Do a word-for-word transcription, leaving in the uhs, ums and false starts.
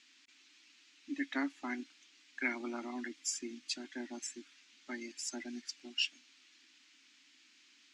The turf and gravel around it seemed shattered as if by a sudden explosion.